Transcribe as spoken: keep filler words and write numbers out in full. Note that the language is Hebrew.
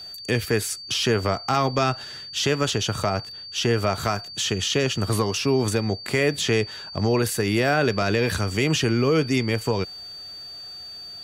אפס שבע ארבע שבע שש אחת שבע אחת שש שש. נחזור שוב, זה מוקד שאמור לסייע לבעלי רכבים שלא יודעים איפה